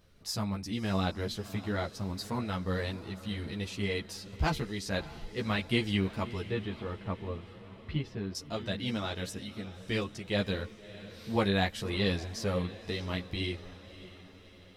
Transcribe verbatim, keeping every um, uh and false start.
someone's email address or figure out someone's phone number, and if you initiate a password reset, it might give you a couple of digits or a couple of pieces of that email address that you can build together what it actually is. And so they might be